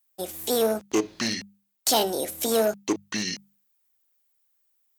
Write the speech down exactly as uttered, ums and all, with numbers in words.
you feel the beat? Can you feel the beat?